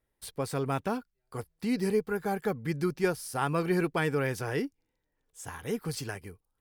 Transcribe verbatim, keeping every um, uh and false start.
यस पसलमा त कति धेरै प्रकारका विद्युतीय सामग्रीहरू पाइँदो रहेछ है। साह्रै खुसी लाग्यो।